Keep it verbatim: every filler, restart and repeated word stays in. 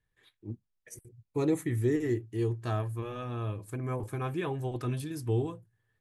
Quando eu fui ver, eu tava. Foi no meu, foi no avião, voltando de Lisboa.